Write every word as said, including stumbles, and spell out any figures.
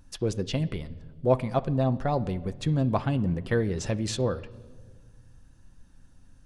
This was the champion, walking up and down proudly with two men behind him to carry his heavy sword.